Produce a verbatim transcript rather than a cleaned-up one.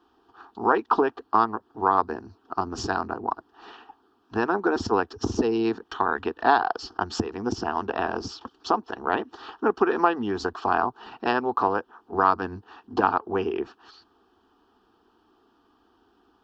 right click on Robin on the sound I want. Then I'm going to select Save Target As. I'm saving the sound as something, right? I'm going to put it in my music file, and we'll call it robin dot wave.